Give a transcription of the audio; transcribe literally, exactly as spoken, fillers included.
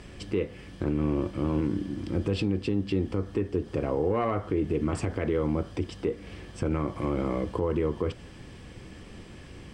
来てあの、うん、私のチンチン取ってと言ったら大泡食いでマサカリを持ってきてその氷を起こして。